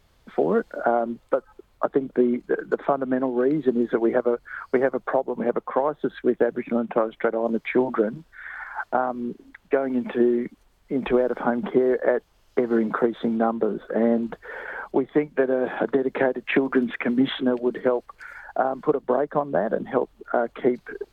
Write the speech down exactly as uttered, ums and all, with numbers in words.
for it. Um, but I think the, the, the fundamental reason is that we have a we have a problem, we have a crisis with Aboriginal and Torres Strait Islander children um, going into into out-of-home care at ever-increasing numbers. And we think that a, a dedicated Children's Commissioner would help um, put a brake on that and help uh, keep